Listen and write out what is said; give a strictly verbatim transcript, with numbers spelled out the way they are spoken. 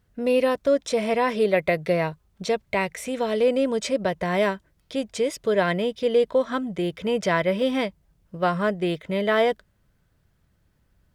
मेरा तो चेहरा ही लटक गया जब टैक्सी वाले ने मुझे बताया कि जिस पुराने किले को हम देखने जा रहे हैं, वहाँ देखने लायक